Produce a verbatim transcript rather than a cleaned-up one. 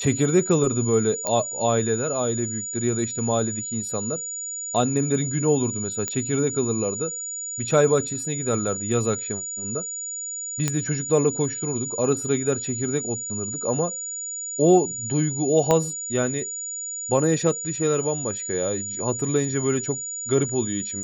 Çekirdek alırdı böyle a- aileler, aile büyükleri ya da işte mahalledeki insanlar. Annemlerin günü olurdu mesela. Çekirdek alırlardı. Bir çay bahçesine giderlerdi yaz akşamında. Biz de çocuklarla koştururduk. Ara sıra gider çekirdek otlanırdık ama o duygu, o haz yani bana yaşattığı şeyler bambaşka ya. Hatırlayınca böyle çok garip oluyor içim.